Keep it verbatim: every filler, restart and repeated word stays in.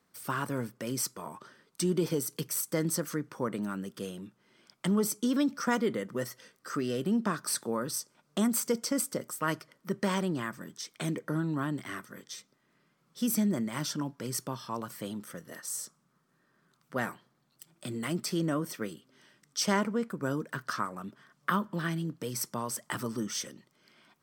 father of baseball, due to his extensive reporting on the game, and was even credited with creating box scores and statistics like the batting average and earned run average. He's in the National Baseball Hall of Fame for this. Well, in nineteen oh three, Chadwick wrote a column outlining baseball's evolution,